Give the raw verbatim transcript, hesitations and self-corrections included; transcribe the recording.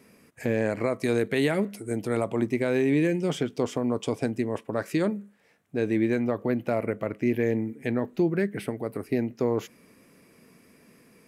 eh, ratio de payout dentro de la política de dividendos. Estos son ocho céntimos por acción de dividendo a cuenta a repartir en, en octubre, que son cuatrocientos